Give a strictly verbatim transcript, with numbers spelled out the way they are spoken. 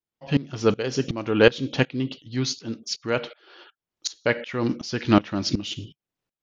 Popping is a basic modulation technique used in spread spectrum signal transmission.